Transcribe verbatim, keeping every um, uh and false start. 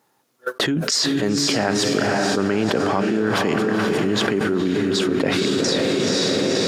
Toots and Casper remained a popular favorite with newspaper readers for decades.